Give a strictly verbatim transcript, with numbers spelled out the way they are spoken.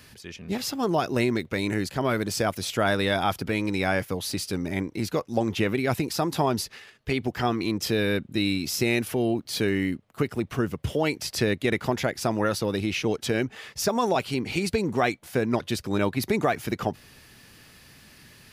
position. You have someone like Liam McBean who's come over to South Australia after being in the A F L system, and he's got longevity. I think sometimes people come into the Sandful to quickly prove a point, to get a contract somewhere else, or they're here short term. Someone like him, he's been great for not just Glenelg, he's been great for the comp.